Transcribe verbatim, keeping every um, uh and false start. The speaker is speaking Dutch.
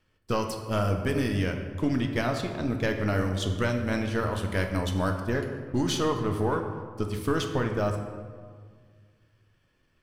dat uh, binnen je communicatie, en dan kijken we naar onze brandmanager, als we kijken naar onze marketeer, hoe zorgen we ervoor dat die first party data